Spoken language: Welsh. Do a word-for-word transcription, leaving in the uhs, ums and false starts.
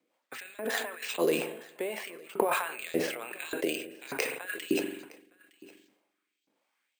Wrth ddechrau holi, beth yw'r gwahaniaeth rhwng ydy ac ydy?